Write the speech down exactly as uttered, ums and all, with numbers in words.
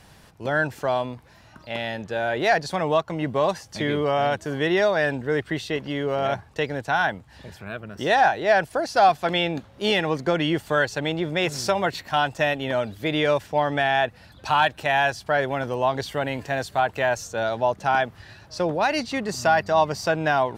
learn from. And uh, yeah, I just want to welcome you both to you. Uh, to the video, and really appreciate you uh, yeah. taking the time. Thanks for having us. Yeah, yeah. And first off, I mean, Ian, we'll go to you first. I mean, you've made mm. so much content, you know, in video format, podcasts, probably one of the longest running tennis podcasts uh, of all time. So why did you decide to all of a sudden now